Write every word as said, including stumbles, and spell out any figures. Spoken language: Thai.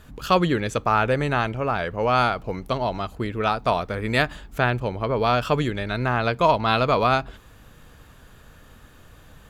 เข้าไปอยู่ในสปาได้ไม่นานเท่าไหร่เพราะว่าผมต้องออกมาคุยธุระต่อแต่ทีเนี้ยแฟนผมเขาแบบว่าเข้าไปอยู่ในนั้นนานแล้วก็ออกมาแล้วแบบว่า